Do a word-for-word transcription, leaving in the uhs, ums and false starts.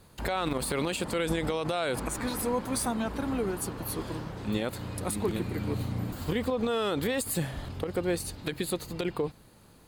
Но все равно четверо из них голодают. А скажите, вот вы сами отрымливаете пятьсот рублей? Нет. А сколько прикладно? Прикладно двести, только двести. До пятисот это далеко.